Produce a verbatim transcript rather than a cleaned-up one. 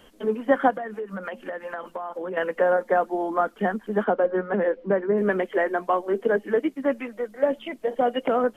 Yəni bizə xəbər verməməkləri ilə bağlı, yəni qərar qəbul olunarkən bizə xəbər verməməkləri ilə bağlı etiraz elədik. Bizə bildirdilər ki, vəsatət